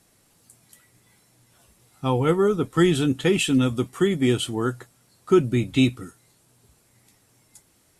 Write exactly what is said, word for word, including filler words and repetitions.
However, the presentation of the previous work could be deeper.